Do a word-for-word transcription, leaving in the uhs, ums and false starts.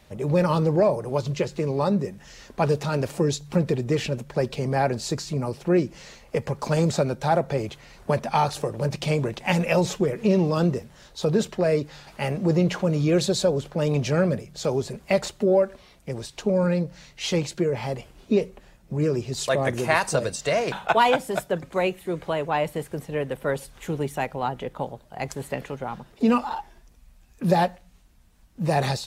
It went on the road. It wasn't just in London. By the time the first printed edition of the play came out in sixteen oh three, it proclaims on the title page, went to Oxford, went to Cambridge, and elsewhere in London. So this play, and within twenty years or so, was playing in Germany. So it was an export, it was touring. Shakespeare had hit, really, his stride. Like the Cats of its day. Why is this the breakthrough play? Why is this considered the first truly psychological existential drama? You know, that, that has